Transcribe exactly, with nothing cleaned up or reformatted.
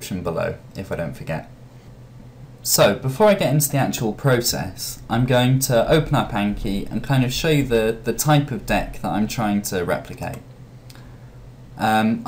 below if I don't forget. So before I get into the actual process, I'm going to open up Anki and kind of show you the, the type of deck that I'm trying to replicate. Um,